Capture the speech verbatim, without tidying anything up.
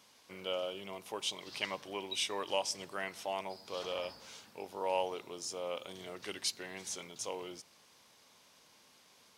And, uh, you know, unfortunately we came up a little bit short, lost in the grand final, but uh, overall it was, uh, you know, a good experience, and it's always